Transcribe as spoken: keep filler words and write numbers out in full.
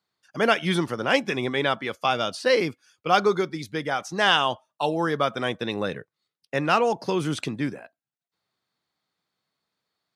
I may not use them for the ninth inning. It may not be a five-out save, but I'll go get these big outs now. I'll worry about the ninth inning later. And not all closers can do that.